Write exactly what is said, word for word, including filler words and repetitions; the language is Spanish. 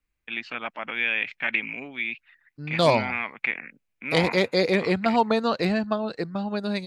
Él hizo la parodia de Scary Movie, que es No. una... que... Es, No, es- es- es ok. más o menos, es más, es más o menos en